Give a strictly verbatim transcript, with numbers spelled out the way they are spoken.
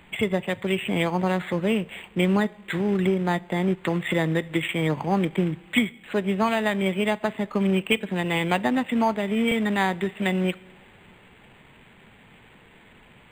C'est ça, la pour les chiens errants dans la forêt. Mais moi, tous les matins, nous tombons sur la note de chiens errants, mais t'es une pue. Soi-disant, là, la mairie, là, passe à communiquer, parce qu'on a, madame, la fait mort d'aller, on en a deux semaines,